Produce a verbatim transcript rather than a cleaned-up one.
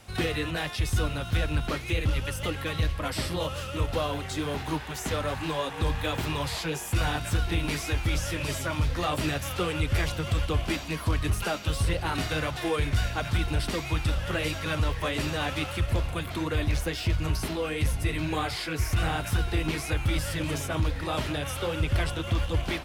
Переначесал, наверное, поверь мне, ведь столько лет прошло, но в аудиогруппы все равно одно говно. Шестнадцатый независимый, самый главный отстойник. Каждый тут обидный ходит в статусе андеробоин. Обидно, что будет проиграна война, ведь хип-хоп культура лишь в защитном слое из дерьма. Шестнадцатый независимый, самый главный отстойник. Каждый тут обидный.